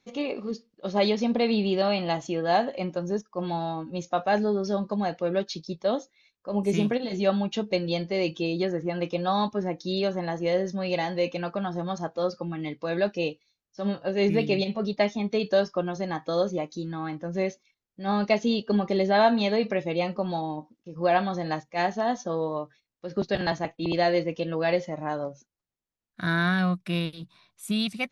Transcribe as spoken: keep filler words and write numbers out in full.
Es que, jus- o sea, yo siempre he vivido en la ciudad, entonces como mis papás los dos son como de pueblos chiquitos, como que Sí, siempre les dio mucho pendiente de que ellos decían de que no, pues aquí, o sea, en la ciudad es muy grande, que no conocemos a todos como en el pueblo, que somos, o sea, es de que sí, bien poquita gente y todos conocen a todos y aquí no. Entonces, no, casi como que les daba miedo y preferían como que jugáramos en las casas o pues justo en las actividades de que en lugares cerrados. ah, ok. Sí, fíjate